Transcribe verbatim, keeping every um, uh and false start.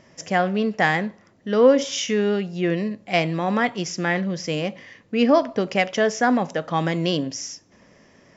Kelvin Tan, Low Siew Nghee and Mohamed Ismail Hussain we hope to capture some of the common names